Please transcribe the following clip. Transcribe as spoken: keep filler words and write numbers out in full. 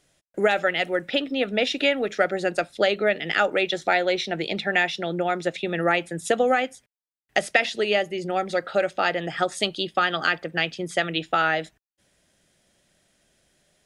Reverend Edward Pinckney of Michigan, which represents a flagrant and outrageous violation of the international norms of human rights and civil rights, especially as these norms are codified in the Helsinki Final Act of nineteen seventy-five.